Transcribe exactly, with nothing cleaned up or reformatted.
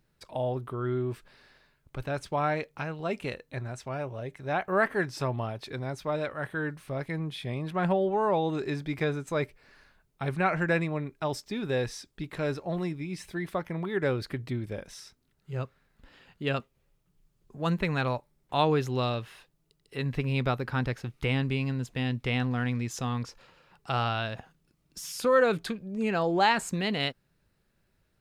all groove. But that's why I like it, and that's why I like that record so much, and that's why that record fucking changed my whole world, is because it's like, I've not heard anyone else do this, because only these three fucking weirdos could do this. Yep. Yep. One thing that I'll always love in thinking about the context of Dan being in this band, Dan learning these songs, uh, sort of, to, you know, last minute,